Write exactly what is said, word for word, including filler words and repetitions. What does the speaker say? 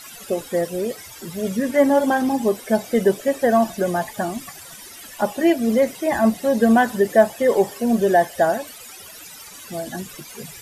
préféré, vous buvez normalement votre café de préférence le matin. Après, vous laissez un peu de masse de café au fond de la tasse. Ouais, un petit peu.